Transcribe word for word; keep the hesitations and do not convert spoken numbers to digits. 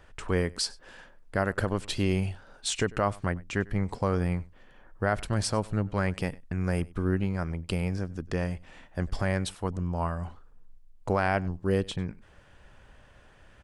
twigs, got a cup of tea, stripped off my dripping clothing, wrapped myself in a blanket, and lay brooding on the gains of the day and plans for the morrow. Glad and rich and